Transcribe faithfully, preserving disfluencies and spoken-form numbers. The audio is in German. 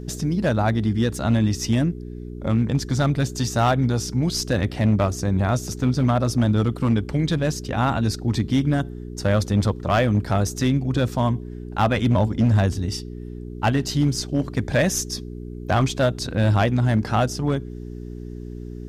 ist die Niederlage, die wir jetzt analysieren. Ähm, insgesamt lässt sich sagen, dass Muster erkennbar sind. Ja, ist das Schlimmste mal, dass man in der Rückrunde Punkte lässt. Ja, alles gute Gegner, zwei aus den Top drei und K S C in guter Form, aber eben auch inhaltlich. Alle Teams hoch gepresst, Darmstadt, äh, Heidenheim, Karlsruhe.